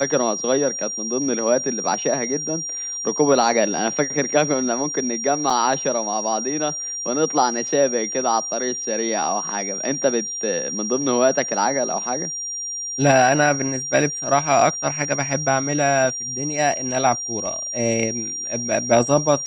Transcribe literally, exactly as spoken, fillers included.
فاكر وانا صغير كانت من ضمن الهوايات اللي بعشقها جدا ركوب العجل. انا فاكر كده كنا ممكن نتجمع عشرة مع بعضينا ونطلع نسابق كده على الطريق السريع او حاجة. انت بت من ضمن هواياتك العجل او حاجة؟ لا، انا بالنسبه لي بصراحه اكتر حاجه بحب اعملها في الدنيا ان العب كوره. آم، ب- بظبط